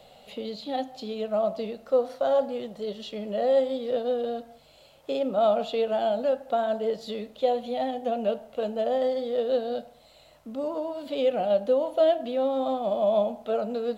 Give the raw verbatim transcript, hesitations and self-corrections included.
Puis j'attirant du cofalu déjeuner, et mangera le pain les yeux qui vient dans notre peneille, bouvira d'eau vin bien, pour nous